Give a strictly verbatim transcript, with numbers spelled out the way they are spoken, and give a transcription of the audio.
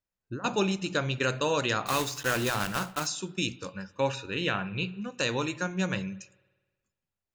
La politica migratoria australiana ha subito nel corso degli anni notevoli cambiamenti.